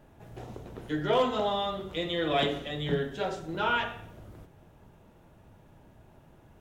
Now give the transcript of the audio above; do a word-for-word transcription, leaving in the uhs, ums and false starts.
You're growing along in your life and you're just not